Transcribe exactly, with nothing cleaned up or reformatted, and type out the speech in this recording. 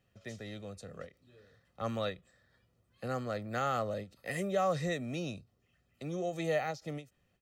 think that you're going to the right. Yeah. I'm like, and I'm like, nah, like, and y'all hit me. And you over here asking me